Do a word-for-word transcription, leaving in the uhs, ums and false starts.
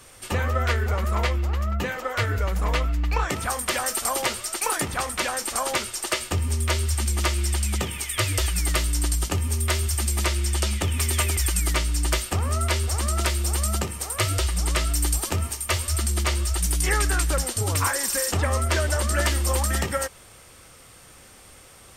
Never heard of sound, never heard of sound. My champion sound, my champion sound. Hear them, I say champion and play with all the girls.